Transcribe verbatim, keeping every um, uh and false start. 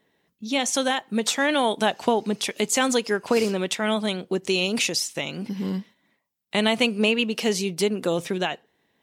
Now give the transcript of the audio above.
Yeah. So that maternal, that quote, mater- it sounds like you're equating the maternal thing with the anxious thing. Mm-hmm. And I think maybe because you didn't go through that